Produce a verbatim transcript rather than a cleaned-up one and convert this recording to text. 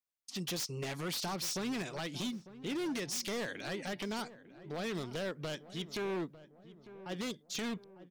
just never stopped slinging it. Like he he didn't get scared. I, I cannot blame him there, but he threw, I think, two